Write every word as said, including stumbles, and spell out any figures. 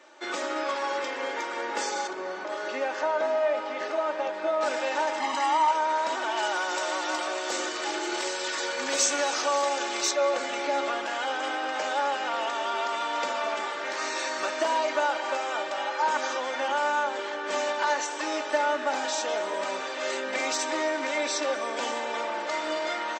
כי אחרי ככלות הכל והתמונה מישהו יכול לשאול לי כוונה מתי בפעם האחרונה עשית משהו בשביל מישהו